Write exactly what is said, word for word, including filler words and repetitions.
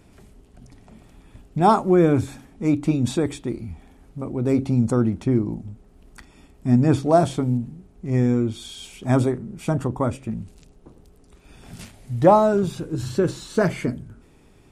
Not with eighteen sixty, but with eighteen thirty-two. And this lesson is, has a central question. Does secession